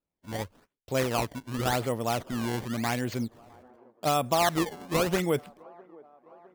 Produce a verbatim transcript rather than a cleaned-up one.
more play like he has over the last few years in the minors. And uh, Bob, the other thing with